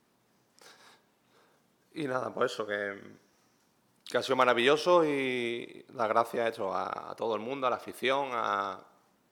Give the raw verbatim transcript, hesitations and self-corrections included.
Y nada, pues eso, que, que ha sido maravilloso y dar gracias a, esto, a, a todo el mundo, a la afición, a,